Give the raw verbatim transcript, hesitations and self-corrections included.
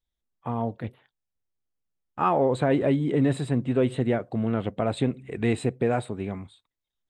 Ah, ok. Ah, o sea, ahí, ahí, en ese sentido ahí sería como una reparación eh, de ese pedazo, digamos.